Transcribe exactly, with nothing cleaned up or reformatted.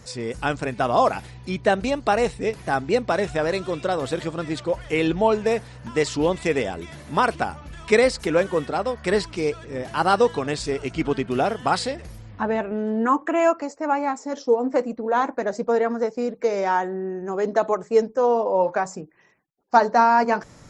se ha enfrentado ahora. Y también parece, también parece haber encontrado Sergio Francisco el molde de su once ideal. Marta, ¿crees que lo ha encontrado? ¿Crees que eh, ha dado con ese equipo titular base? A ver, no creo que este vaya a ser su once titular, pero sí podríamos decir que al noventa por ciento o casi. Falta Jan